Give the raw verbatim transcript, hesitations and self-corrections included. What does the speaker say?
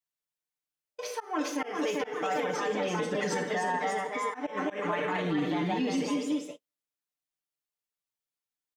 If someone says they don't like Western names because of their, I don't know what it might mean, they're using